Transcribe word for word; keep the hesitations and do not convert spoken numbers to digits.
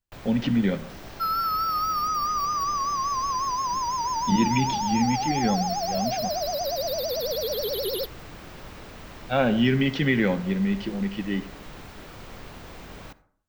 on iki milyon. yirmi iki, yirmi iki milyon mu? Yanlış mı? Ha, yirmi iki milyon. yirmi iki, on iki değil.